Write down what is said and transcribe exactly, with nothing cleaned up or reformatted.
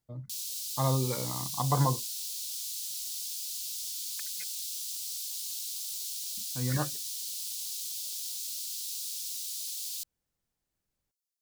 على ال- على البرمجه. هي نفس